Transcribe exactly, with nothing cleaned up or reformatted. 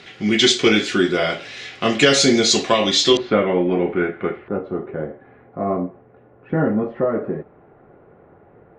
And we just put it through that. I'm guessing this will probably still settle a little bit, but that's okay. Um, Sharon, let's try a tape.